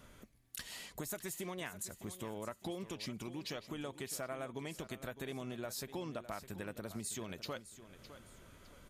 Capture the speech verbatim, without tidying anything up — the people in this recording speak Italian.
Questa testimonianza, questo racconto ci introduce a quello che sarà l'argomento che tratteremo nella seconda parte della trasmissione, cioè